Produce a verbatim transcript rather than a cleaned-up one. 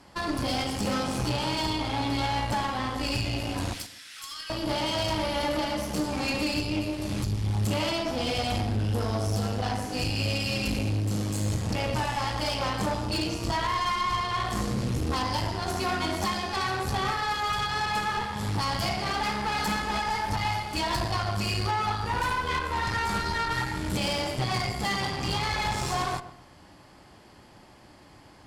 Test your skin para ti. Hoy debes tú vivir creyendo solo así. Prepárate a conquistar, a las nociones alcanzar, a dejar en palabra de fe y al cautivo proclamar. Este es el tiempo.